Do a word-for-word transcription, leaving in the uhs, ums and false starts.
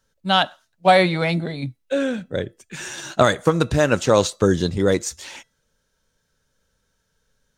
not why are you angry? Right. All right. From the pen of Charles Spurgeon, he writes,